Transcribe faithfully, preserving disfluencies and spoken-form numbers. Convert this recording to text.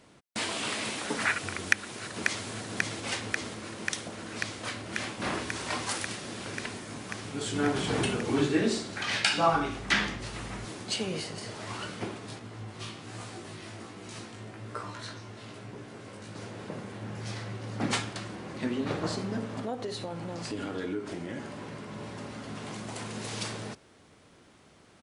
Who is this? Lonnie. Jesus. God. Have you never seen them? Not this one, no. See how they're looking, eh?